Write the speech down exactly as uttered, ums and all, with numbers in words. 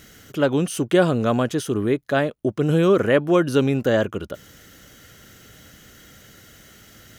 लागून सुक्या हंगामाचे सुरवेक कांय उपन्हंयो रेबवट जमीन तयार करतात.